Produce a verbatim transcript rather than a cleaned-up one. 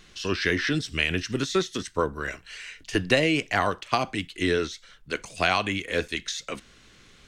Association's Management Assistance Program. Today, our topic is the cloudy ethics of